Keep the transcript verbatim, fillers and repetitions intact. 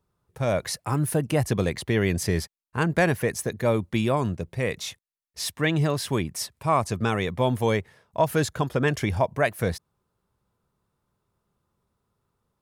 Perks, unforgettable experiences, and benefits that go beyond the pitch. Spring Hill Suites, part of Marriott Bonvoy, offers complimentary hot breakfast,